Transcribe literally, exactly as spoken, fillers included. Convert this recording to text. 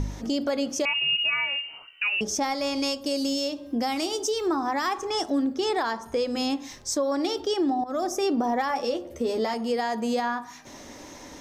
की परीक्षा परीक्षा लेने के लिए गणेश जी महाराज ने उनके रास्ते में सोने की मोहरों से भरा एक थैला गिरा दिया।